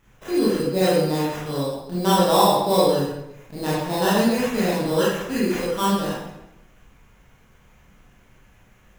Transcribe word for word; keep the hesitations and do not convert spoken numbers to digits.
He was very natural, and not at all forward, and I cannot understand nor excuse the conduct.